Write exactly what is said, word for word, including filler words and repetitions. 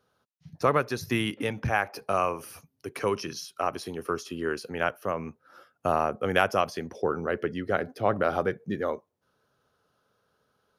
Talk about just the impact of the coaches, obviously in your first two years. I mean, I, from, uh, I mean, that's obviously important, right? But you guys talked about how they, you know,